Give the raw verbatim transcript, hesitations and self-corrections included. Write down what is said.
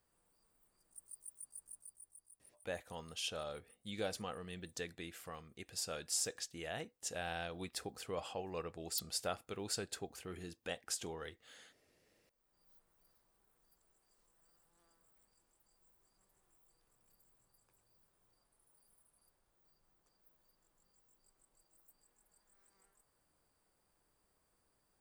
Back on the show. You guys might remember Digby from episode sixty-eight. Uh, we talked through a whole lot of awesome stuff, but also talked through his backstory.